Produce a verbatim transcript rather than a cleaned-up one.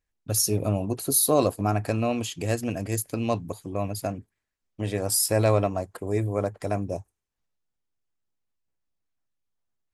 بس يبقى موجود في الصالة، فمعنى كده ان هو مش جهاز من اجهزة المطبخ، اللي هو مثلا مش غسالة ولا مايكرويف ولا الكلام ده.